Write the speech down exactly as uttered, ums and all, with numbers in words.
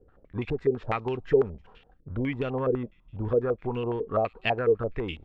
লিখেছেন সাগর চৌং, দুই জানুয়ারি দু হাজার পনেরো রাত এগারোটা তেইশ।